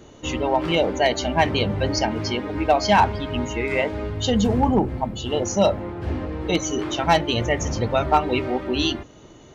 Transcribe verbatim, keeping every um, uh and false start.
许多网友在陈汉典分享的节目预告下批评学员，甚至侮辱他们是垃圾。对此，陈汉典在自己的官方微博回应。